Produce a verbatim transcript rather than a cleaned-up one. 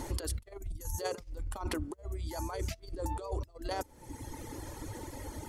as scary as that of the contrary. I might be the goat, no left.